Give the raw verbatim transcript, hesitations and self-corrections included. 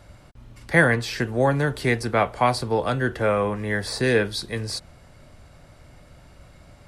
Parents should warn their kids about possible undertow near sieves in